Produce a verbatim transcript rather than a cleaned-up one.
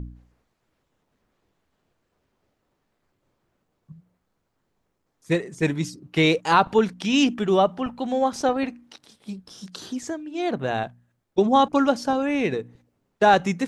Ser- servicio, que Apple qué, pero Apple ¿cómo va a saber qué, qué- qué- qué es esa mierda? ¿Cómo Apple va a saber? O sea, a ti te